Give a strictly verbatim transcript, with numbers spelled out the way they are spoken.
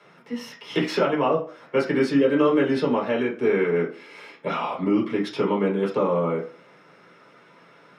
Faktisk. Ikke særlig meget. Hvad skal det sige? Er det noget med ligesom at have lidt øh, ja, mødepligtstømmermænd efter... Øh,